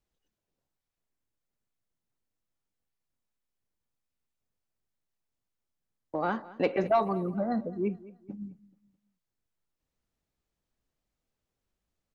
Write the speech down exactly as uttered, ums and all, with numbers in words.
Ủa, lại cái do mọi người thấy là cái gì?